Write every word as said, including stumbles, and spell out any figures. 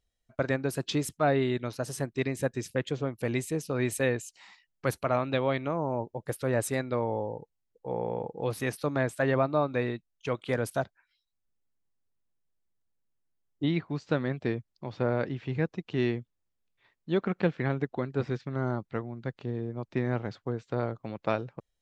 perdiendo esa chispa y nos hace sentir insatisfechos o infelices, o dices, pues, ¿para dónde voy, no? O, o qué estoy haciendo, o, o o si esto me está llevando a donde yo quiero estar. Y justamente, o sea, y fíjate que yo creo que al final de cuentas es una pregunta que no tiene respuesta como tal.